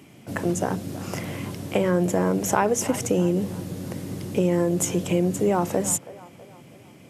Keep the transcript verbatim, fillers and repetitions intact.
comes up. And um, so I was fifteen, and he came to the office.